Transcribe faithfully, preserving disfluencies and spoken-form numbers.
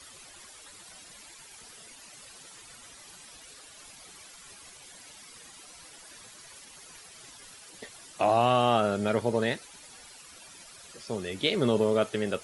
あー、なるほどね。そうね、ゲームの動画って面だと